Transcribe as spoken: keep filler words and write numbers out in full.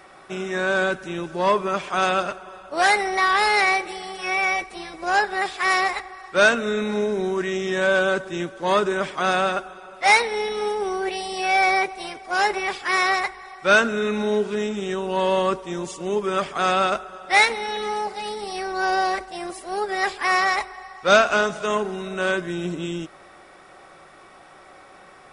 والعاديات ضبحا والعاديات ضبحا فالموريات قدحا فالموريات قدحا فالمغيرات صبحا فالمغيرات صبحا فأثرن به